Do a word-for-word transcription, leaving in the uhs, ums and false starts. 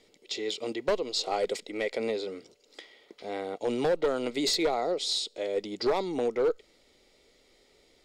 which is on the bottom side of the mechanism. Uh, on modern V C Rs, uh, the drum motor